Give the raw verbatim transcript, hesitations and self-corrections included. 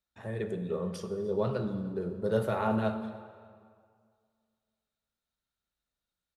أحارب العنصرية وأنا اللي بدافع عنها.